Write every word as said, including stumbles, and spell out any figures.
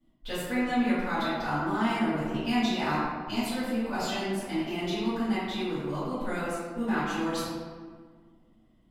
Just bring them your project online or with the Angie app, answer a few questions, and Angie will connect you with local pros who match your